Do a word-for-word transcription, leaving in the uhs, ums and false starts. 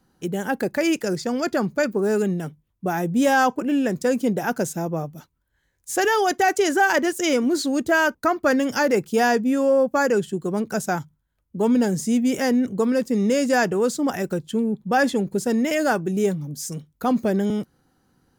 Idan aka kai ƙarshen watan Fabrairun nan ba a biya kuɗin lantarkin da aka saba ba. Sanarwar ta ce za a datse musu wuta. Kamfanin A D E C ya biyo fadar shugaban ƙasa, gwamnan C B N, gwamnatin Neja da wasu ma'aikatu bashin kusan naira biliyan hamsin. Kamfanin